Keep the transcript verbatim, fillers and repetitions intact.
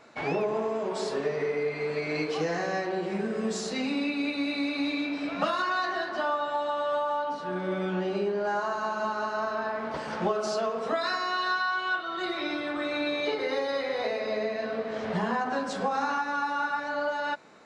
Oh, say, can you see by the dawn's early light what so proudly we hailed at the twilight?